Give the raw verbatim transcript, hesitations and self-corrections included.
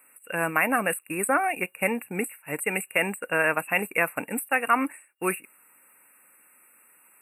Äh, mein Name ist Gesa. Ihr kennt mich, falls ihr mich kennt, äh, wahrscheinlich eher von Instagram, wo ich